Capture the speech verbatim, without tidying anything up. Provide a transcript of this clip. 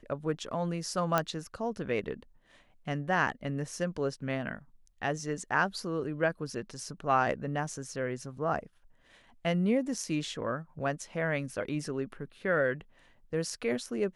of which only so much is cultivated, and that in the simplest manner, as is absolutely requisite to supply the necessaries of life. And near the seashore, whence herrings are easily procured, there is scarcely a